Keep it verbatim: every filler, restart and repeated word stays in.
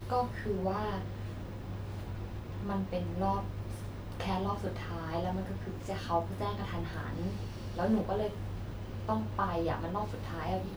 ก็คือว่ามันเป็นรอบแค่รอบสุดท้ายแล้วมันก็คือจะเขาแจ้งกระทันหันแล้วหนูก็เลยต้องไปอ่ะมันรอบสุดท้ายอ่ะพี่